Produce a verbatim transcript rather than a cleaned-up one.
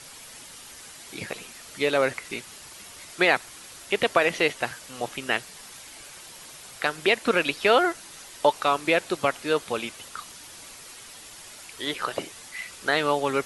Híjole, yo la verdad es que sí. Mira, ¿qué te parece esta como final? ¿Cambiar tu religión o cambiar tu partido político? Híjole, nadie me va a volver